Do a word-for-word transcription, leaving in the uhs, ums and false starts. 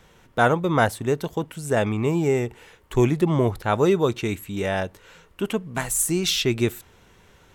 برام به مسئولیت خود تو زمینه تولید محتوای با کیفیت دو تا بسته شگفت